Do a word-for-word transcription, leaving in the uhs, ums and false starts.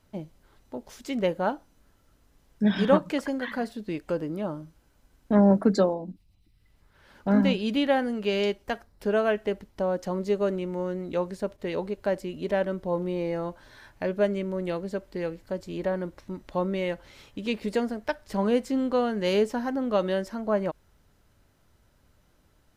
네. 뭐 굳이 내가 이렇게 생각할 수도 있거든요. 어, 그죠. 근데 아, 일이라는 게 딱 들어갈 때부터 정직원님은 여기서부터 여기까지 일하는 범위예요. 알바님은 여기서부터 여기까지 일하는 부- 범위예요. 이게 규정상 딱 정해진 거 내에서 하는 거면 상관이